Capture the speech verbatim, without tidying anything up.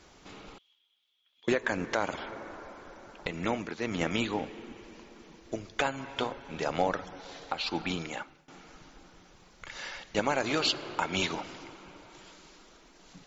Voy a cantar en nombre de mi amigo un canto de amor a su viña. Llamar a Dios amigo.